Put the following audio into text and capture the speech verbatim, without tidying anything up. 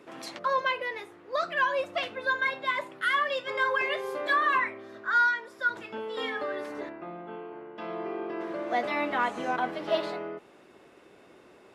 Oh my goodness, look at all these papers on my desk. I don't even know where to start. Oh, I'm so confused. Whether or not you're on vacation